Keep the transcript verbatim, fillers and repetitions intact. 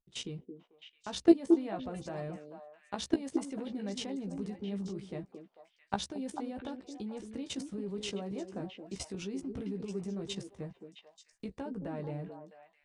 А что, если я опоздаю? А что, если сегодня начальник будет не в духе? А что, если я так и не встречу своего человека и всю жизнь проведу в одиночестве? И так далее.